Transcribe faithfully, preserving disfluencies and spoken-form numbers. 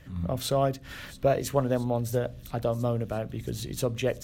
mm. offside. But it's one of them ones that I don't moan about because it's objective.